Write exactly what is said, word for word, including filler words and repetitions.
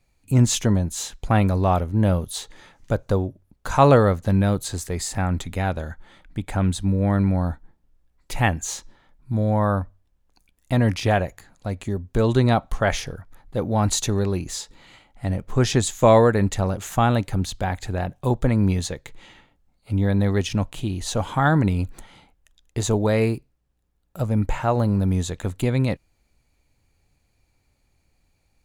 instruments playing a lot of notes, but the color of the notes as they sound together becomes more and more tense, more energetic, like you're building up pressure that wants to release. And it pushes forward until it finally comes back to that opening music, and you're in the original key. So harmony is a way of impelling the music, of giving it